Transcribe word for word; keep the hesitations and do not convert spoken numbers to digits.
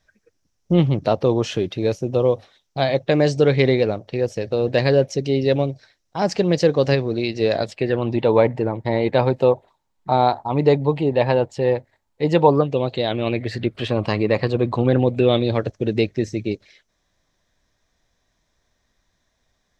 হম হম, তা তো অবশ্যই। ঠিক আছে, ধরো আহ, একটা ম্যাচ ধরো হেরে গেলাম, ঠিক আছে, তো দেখা যাচ্ছে কি যেমন আজকের ম্যাচের কথাই বলি, যে আজকে যেমন দুইটা ওয়াইড দিলাম, হ্যাঁ এটা হয়তো আহ, আমি দেখবো কি দেখা যাচ্ছে, এই যে বললাম তোমাকে আমি অনেক বেশি ডিপ্রেশনে থাকি, দেখা যাবে ঘুমের মধ্যেও আমি হঠাৎ করে দেখতেছি কি